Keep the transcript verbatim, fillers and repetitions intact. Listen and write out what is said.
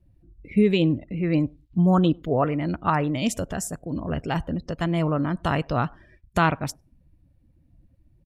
hyvin, hyvin monipuolinen aineisto tässä, kun olet lähtenyt tätä neulonnan taitoa tarkast-